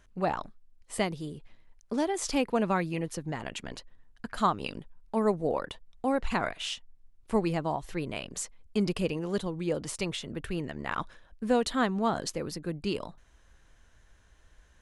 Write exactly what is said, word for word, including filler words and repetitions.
"Well," said he, "let us take one of our units of management, a commune, or a ward, or a parish, for we have all three names, indicating the little real distinction between them now, though time was there was a good deal.